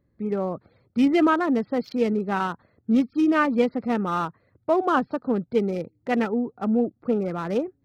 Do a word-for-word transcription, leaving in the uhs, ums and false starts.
ပြီးတော့ဒီဇင်ဘာလ၂၈ရက်နေ့ကမြစ်ကြီးနားရဲစခန်းမှာပုံမှန်၁၇နဲ့ကနဦးအမှုဖွင့်ခဲ့ပါတယ်